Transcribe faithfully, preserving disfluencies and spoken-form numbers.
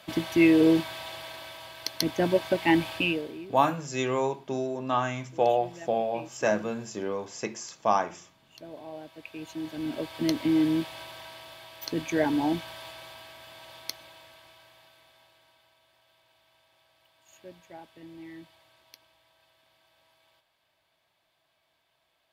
to do, I double click on Haley. one zero two nine four four seven zero six five. Show all applications. I'm going to open it in the Dremel. Should drop in there.